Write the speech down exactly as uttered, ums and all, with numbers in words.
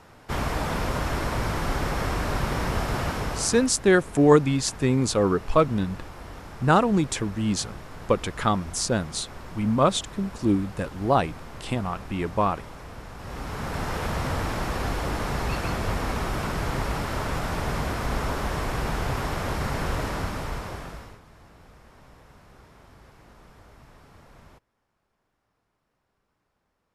Since therefore these things are repugnant, not only to reason, but to common sense, we must conclude that light cannot be a body.